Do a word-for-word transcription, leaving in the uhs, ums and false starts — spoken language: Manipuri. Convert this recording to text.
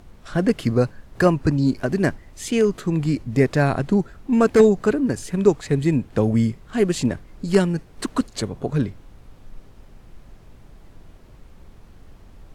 ꯊꯥꯗꯈꯤꯕ ꯀꯝꯄꯅꯤ ꯑꯗꯨꯅ ꯁꯦꯜ-ꯊꯨꯝꯒꯤ ꯗꯦꯇꯥ ꯑꯗꯨ ꯃꯇꯧ ꯀꯔꯝꯅ ꯁꯦꯝꯗꯣꯛ-ꯁꯦꯝꯖꯤꯟ ꯇꯧꯋꯤ ꯍꯥꯏꯕꯁꯤꯅ ꯌꯥꯝꯅ ꯇꯨꯀꯠꯆꯕ ꯄꯣꯛꯍꯜꯂꯤ꯫